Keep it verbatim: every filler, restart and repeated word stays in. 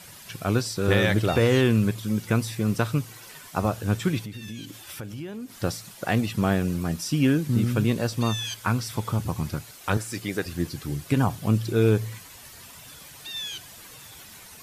Schon alles äh, ja, ja, mit klar. Bällen, mit, mit ganz vielen Sachen. Aber natürlich, die, die verlieren, das ist eigentlich mein, mein Ziel, die mhm. verlieren erstmal Angst vor Körperkontakt. Angst, sich gegenseitig weh zu tun. Genau. Und äh,